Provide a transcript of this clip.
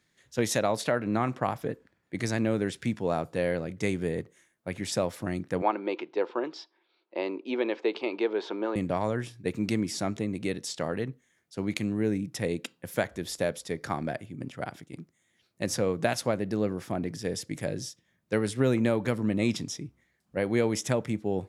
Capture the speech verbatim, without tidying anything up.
So he said, I'll start a nonprofit because I know there's people out there like David, like yourself, Frank, that want to make a difference. And even if they can't give us a million dollars, they can give me something to get it started so we can really take effective steps to combat human trafficking. And so that's why the Deliver Fund exists, because there was really no government agency, right? We always tell people